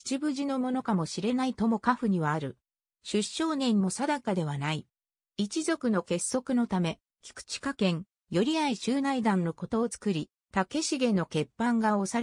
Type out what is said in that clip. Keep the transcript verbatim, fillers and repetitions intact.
秩父寺のものかもしれないとも家譜にはある。出生年も定かではない。一族の結束のため、菊池家県、頼合州内団のことを作り、竹重の欠藩が押され